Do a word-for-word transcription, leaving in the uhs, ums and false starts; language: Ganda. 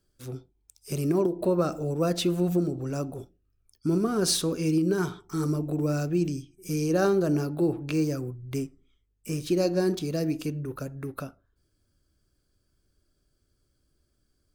erina olukoba olwa kivuuvu mu bulago. Mu maaso erina amagulu abiri era nga nago geeyawudde, ekiraga nti erabika eddukadduka.